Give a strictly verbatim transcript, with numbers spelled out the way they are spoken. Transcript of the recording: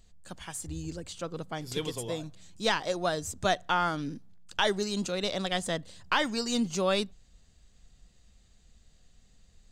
capacity, like struggle to find tickets thing. Lot. Yeah, it was. But um, I really enjoyed it. And like I said, I really enjoyed